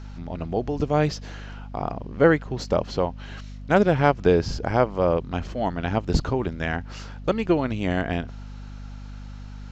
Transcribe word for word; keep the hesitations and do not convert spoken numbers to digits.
on a mobile device. Uh, very cool stuff. So now that I have this, I have uh, my form and I have this code in there. Let me go in here and